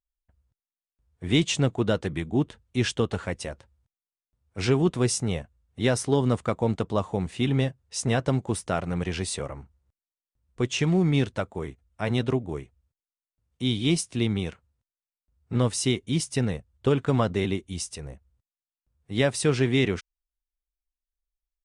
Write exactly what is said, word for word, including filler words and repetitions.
Вечно куда-то бегут и что-то хотят. Живут во сне, я словно в каком-то плохом фильме, снятом кустарным режиссером. Почему мир такой, а не другой? И есть ли мир? Но все истины — только модели истины. Я все же верю,